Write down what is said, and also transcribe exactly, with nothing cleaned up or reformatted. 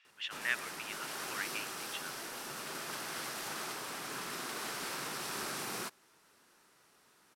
We shall never be in a war against each other.